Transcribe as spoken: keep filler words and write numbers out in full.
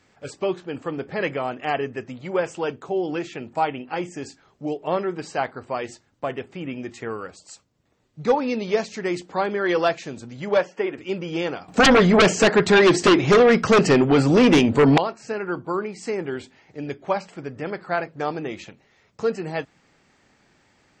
A spokesman from the Pentagon added that the U S-led coalition fighting ISIS will honor the sacrifice by defeating the terrorists. Going into yesterday's primary elections in the U S state of Indiana, former U S Secretary of State Hillary Clinton was leading Vermont Senator Bernie Sanders in the quest for the Democratic nomination. Clinton had